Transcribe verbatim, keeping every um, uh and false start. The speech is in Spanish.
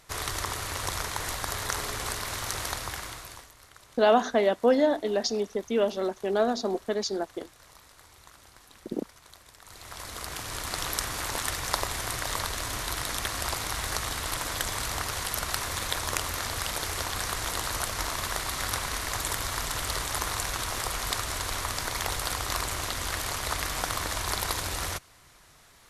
Trabaja y apoya en las iniciativas relacionadas a mujeres en la ciencia.